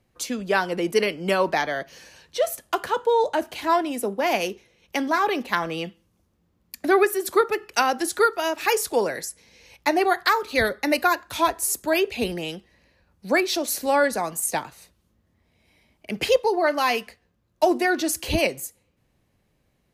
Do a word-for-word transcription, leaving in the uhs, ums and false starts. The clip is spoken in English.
too young and they didn't know better. Just a couple of counties away in Loudoun County, there was this group of uh, this group of high schoolers, and they were out here and they got caught spray painting racial slurs on stuff. And people were like, oh, they're just kids.